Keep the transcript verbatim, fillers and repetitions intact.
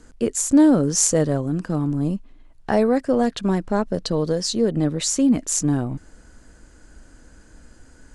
"It snows," said Ellen calmly. "I recollect my papa told us you had never seen it snow."